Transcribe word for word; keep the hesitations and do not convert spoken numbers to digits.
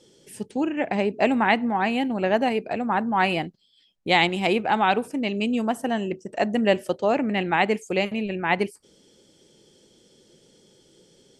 الفطور هيبقى له ميعاد معين والغدا هيبقى له ميعاد معين. يعني هيبقى معروف ان المنيو مثلا اللي بتتقدم للفطار من الميعاد الفلاني للميعاد الفلاني.